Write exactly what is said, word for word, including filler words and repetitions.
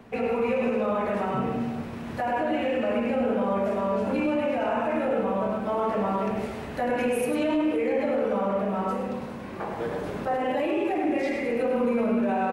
இருக்கக்கூடிய ஒரு மாவட்டமாக, தற்கொலைகள் மறைந்த ஒரு மாவட்டமாக, குடிமுறைக்கு ஆட்பட்ட ஒரு மாவட்டமாக, தன்னுடைய சுயம் இழந்த ஒரு மாவட்டமாக, பல கைக்கண்கள் இருக்கக்கூடிய ஒன்றாக